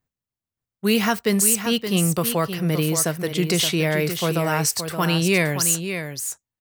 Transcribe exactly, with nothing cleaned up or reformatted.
We have been we speaking have been before committees before of the judiciary, of the judiciary for the last for twenty, the last years. twenty years.